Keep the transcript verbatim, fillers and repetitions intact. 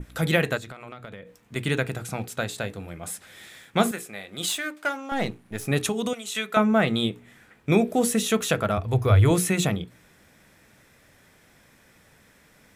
限られた時間の中でできるだけたくさんお伝えしたいと思います。まずですね、にしゅうかんまえですね、ちょうどにしゅうかんまえに濃厚接触者から僕は陽性者に